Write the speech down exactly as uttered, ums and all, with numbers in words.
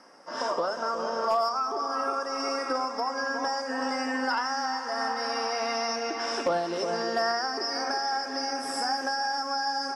وما الله يريد ظلما للعالمين ولله